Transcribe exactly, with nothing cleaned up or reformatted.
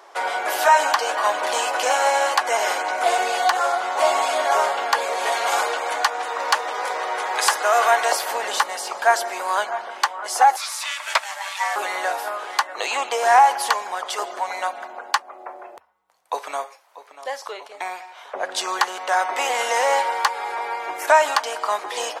Foolishness, you can't be one. It's hard to see with love. No, you they hide too much. Open up, open up, open up. Let's go again. Mm. A Julie da Billy, why you they complete?